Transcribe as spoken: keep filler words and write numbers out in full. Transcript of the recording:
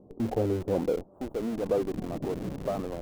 mkoani Njombe. Fursa nyingi ambazo tunakodi mfano